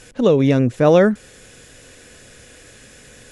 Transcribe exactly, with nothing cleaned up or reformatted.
Hello, young feller.